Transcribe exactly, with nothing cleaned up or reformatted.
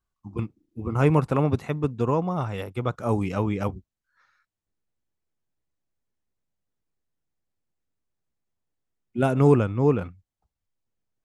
وبن... وبنهايمر طالما بتحب الدراما هيعجبك قوي قوي قوي. لا، نولان نولان.